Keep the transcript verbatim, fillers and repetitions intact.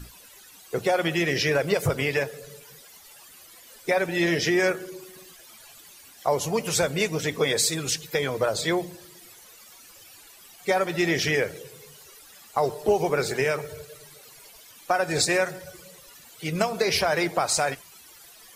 Eu quero me dirigir à minha família, quero me dirigir aos muitos amigos e conhecidos que tenho no Brasil, quero me dirigir ao povo brasileiro para dizer que não deixarei passar